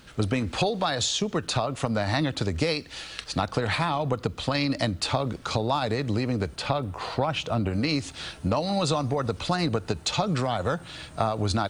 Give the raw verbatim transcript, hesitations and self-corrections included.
was being pulled by a super tug from the hangar to the gate. It's not clear how, but the plane and tug collided, leaving the tug crushed underneath. No one was on board the plane, but the tug driver uh, was not